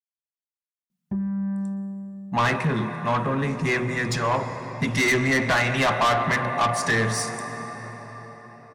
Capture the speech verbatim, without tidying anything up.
Michael not only gave me a job, he gave me a tiny apartment upstairs.